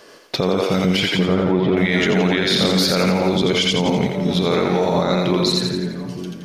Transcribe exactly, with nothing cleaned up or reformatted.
تا بفهمیم چه کلاه بزرگی این جمهوری اسلامی سر ما گذاشته و میگذاره واقعا دزدیه.